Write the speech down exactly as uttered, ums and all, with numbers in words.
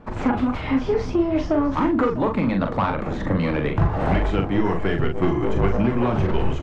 Have you seen yourself? I'm good looking in the platypus community. Mix up your favorite foods with new Lunchables.